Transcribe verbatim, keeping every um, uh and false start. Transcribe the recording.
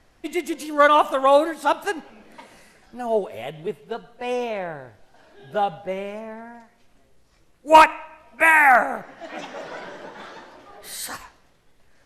Did, did you run off the road or something? No, Ed, with the bear. The bear. What bear?